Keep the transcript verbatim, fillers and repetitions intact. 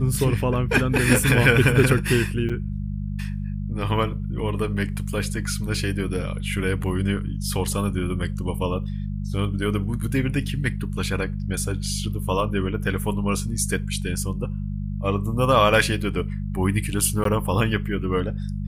sor falan filan demesi muhabbeti de çok keyifliydi. Normal orada mektuplaştığı kısımda şey diyordu ya, şuraya boyunu sorsana diyordu mektuba falan. Sonra diyordu bu, bu devirde kim mektuplaşarak mesajlaşırdı falan diye böyle telefon numarasını istetmişti en sonunda. Aradığında da hala şey diyordu, boyunu kilosunu öğren falan yapıyordu böyle.